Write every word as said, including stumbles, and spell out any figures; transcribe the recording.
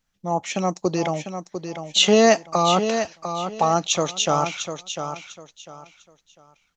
मैं ऑप्शन आपको दे रहा हूँ ऑप्शन आपको दे रहा हूँ छह आठ आठ पाँच और चार और चार और चार